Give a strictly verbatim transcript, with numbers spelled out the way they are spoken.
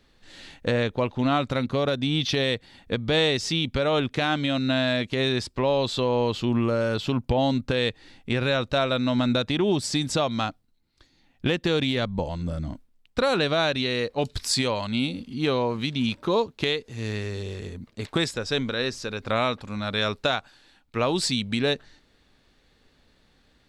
Eh, qualcun altro ancora dice eh, beh sì, però il camion eh, che è esploso sul, sul ponte in realtà l'hanno mandato i russi. Insomma, le teorie abbondano. Tra le varie opzioni io vi dico che, eh, e questa sembra essere tra l'altro una realtà plausibile,